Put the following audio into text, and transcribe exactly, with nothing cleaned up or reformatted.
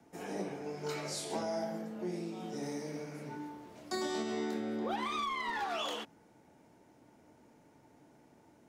And that's why we're breathing.